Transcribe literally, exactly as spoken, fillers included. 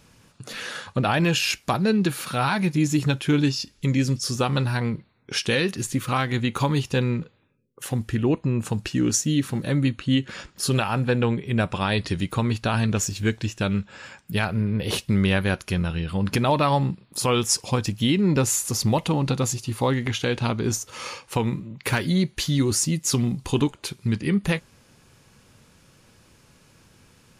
Und eine spannende Frage, die sich natürlich in diesem Zusammenhang stellt, ist die Frage, wie komme ich denn vom Piloten, vom P O C, vom M V P zu einer Anwendung in der Breite? Wie komme ich dahin, dass ich wirklich dann ja einen echten Mehrwert generiere? Und genau darum soll es heute gehen. Das, das Motto, unter das ich die Folge gestellt habe, ist vom K I-P O C zum Produkt mit Impact.